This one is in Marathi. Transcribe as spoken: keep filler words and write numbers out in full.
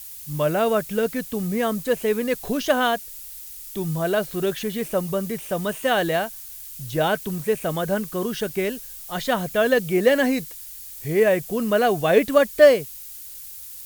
मला वाटलं की तुम्ही आमच्या सेवेने खुश आहात. तुम्हाला सुरक्षेशी संबंधित समस्या आल्या, ज्या तुमचे समाधान करू शकेल अशा हाताळल्या गेल्या नाहीत हे ऐकून मला वाईट वाटतंय.